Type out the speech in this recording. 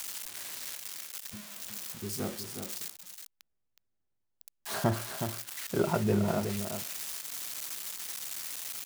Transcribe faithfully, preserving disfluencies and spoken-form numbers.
بالظبط بالظبط. لحد ما